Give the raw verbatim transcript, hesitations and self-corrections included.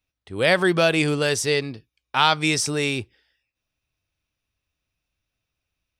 to everybody who listened. Obviously,